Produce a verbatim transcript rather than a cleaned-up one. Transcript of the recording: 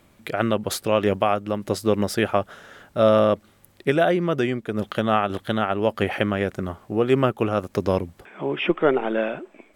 عندنا بأستراليا بعد لم تصدر نصيحة. آه إلى أي مدى يمكن القناع للقناع الواقي حمايتنا ولما كل هذا التضارب؟ شكرا على